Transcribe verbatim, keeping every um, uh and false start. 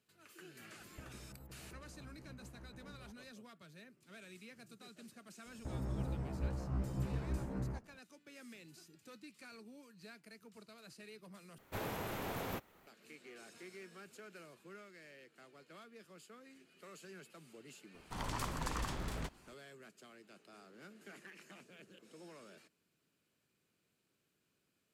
No va ser l'únic en destacar el tema de les noies guapes, eh? A veure, diria que tot el temps que passava jugava a favor també, saps? Hi havia alguns que cada cop veien menys, tot i que algú ja crec que ho portava de sèrie com el nostre. Las Kiki, las Kiki, macho, te lo juro que cada cuanto más viejo soy, todos los años están buenísimos. No ves unas chavalitas tal, ¿eh? ¿Tú cómo lo ves?